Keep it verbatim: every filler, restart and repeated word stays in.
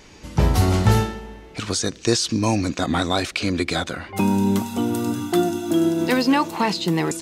It was at this moment that my life came together. There was no question there was